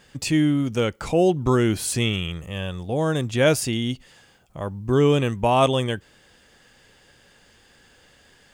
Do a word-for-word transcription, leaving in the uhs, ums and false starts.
To the cold brew scene, and Lauren and Jesse are brewing and bottling their